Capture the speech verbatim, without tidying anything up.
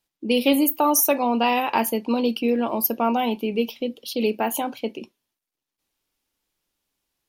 Des résistances secondaires à cette molécule ont cependant été décrites chez les patients traités.